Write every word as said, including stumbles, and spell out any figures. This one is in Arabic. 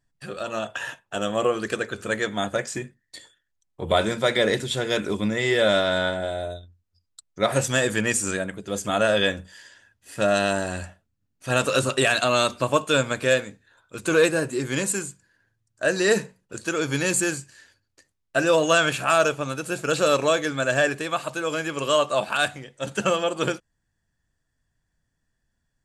انا انا مره قبل كده كنت راكب مع تاكسي، وبعدين فجاه لقيته شغل اغنيه واحده اسمها ايفينيسيس، يعني كنت بسمع لها اغاني. ف فانا ط- يعني انا اتنفضت من مكاني. قلت له ايه ده، دي ايفينيسيس؟ قال لي ايه؟ قلت له ايفينيسيس. قال لي والله مش عارف، انا اديت الفلاشه للراجل ما لها لي، تقريبا حاطين الاغنيه دي بالغلط او حاجه. قلت له برضه